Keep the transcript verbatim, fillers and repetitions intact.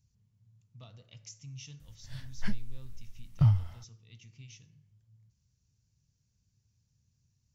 But the extinction of schools may well defeat the purpose of education.